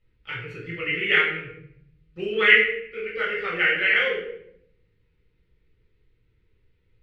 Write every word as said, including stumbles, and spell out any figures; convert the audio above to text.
อ่านหนังสือพิมพ์วันนี้หรือยังรู้ไหมตื่นขึ้นมาเป็นข่าวใหญ่แล้ว